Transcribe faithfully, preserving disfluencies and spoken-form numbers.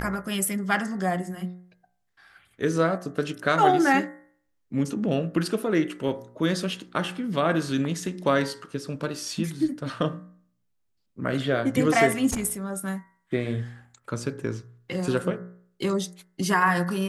acaba conhecendo vários lugares, né? Exato, tá de carro ali, Bom, você... né? Muito bom. Por isso que eu falei, tipo, ó, conheço acho que, acho que vários e nem sei quais, porque são parecidos e tal. Mas já. E E tem praias você? lindíssimas, né? Tem, com certeza. Você já Eu, foi? eu já, eu conheço.